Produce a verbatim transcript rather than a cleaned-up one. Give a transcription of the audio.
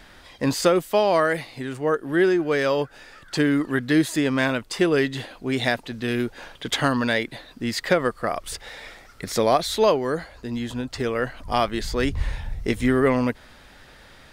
And so far, it has worked really well to reduce the amount of tillage we have to do to terminate these cover crops. It's a lot slower than using a tiller, obviously. If you were on a